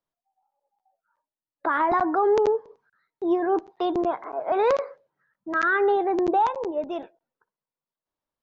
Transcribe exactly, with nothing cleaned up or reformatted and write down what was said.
பழகும் இருட்டினில் நானிருந்தேன் எதிர்